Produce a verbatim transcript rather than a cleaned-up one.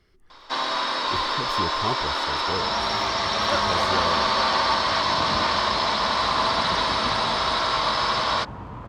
helps you accomplish those goals. Because, uh,